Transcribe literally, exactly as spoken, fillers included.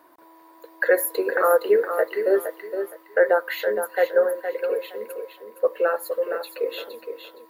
Christie argued that his reductions had no implications for classroom education.